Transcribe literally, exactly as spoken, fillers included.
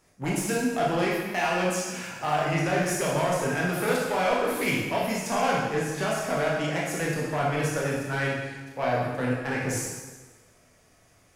Winston, I believe, Howard's, uh, his name is Scott Morrison, and the first biography of his time has just come out. The Accidental Prime Minister is named by our good friend Anarchist